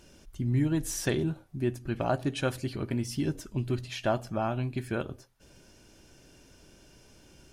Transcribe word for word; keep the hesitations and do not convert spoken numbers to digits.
Die Müritz Sail wird privatwirtschaftlich organisiert und durch die Stadt Waren gefördert.